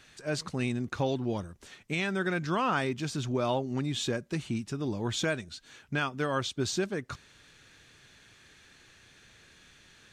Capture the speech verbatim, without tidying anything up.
as clean in cold water. And they're going to dry just as well when you set the heat to the lower settings. Now, there are specific